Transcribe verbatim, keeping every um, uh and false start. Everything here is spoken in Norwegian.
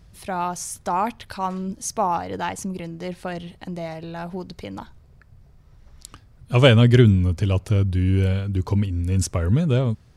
fra start kan spare deg som gründer for en del hodepine? Ja, en av grunnene til at du, du kom inn i InspireMe, det